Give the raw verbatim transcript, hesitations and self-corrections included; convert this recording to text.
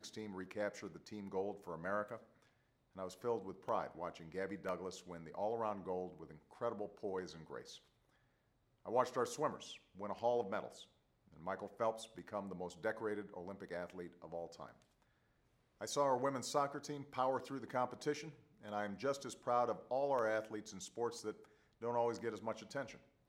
team recaptured the team gold for America, and I was filled with pride watching Gabby Douglas win the all-around gold with incredible poise and grace. I watched our swimmers win a haul of medals, and Michael Phelps become the most decorated Olympic athlete of all time. I saw our women's soccer team power through the competition, and I am just as proud of all our athletes in sports that don't always get as much attention,